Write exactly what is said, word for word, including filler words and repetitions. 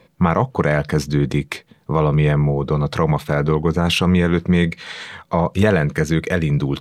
már akkor elkezdődik valamilyen módon a traumafeldolgozás, mielőtt még a jelentkezők elindultak